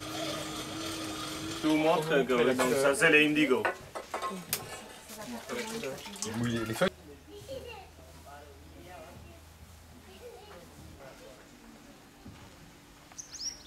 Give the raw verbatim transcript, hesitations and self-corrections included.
Tout montre que donc ça c'est les indigo. Les feuilles.